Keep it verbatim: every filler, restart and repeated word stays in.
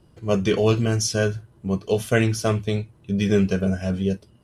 But the old man said about offering something you didn't even have yet.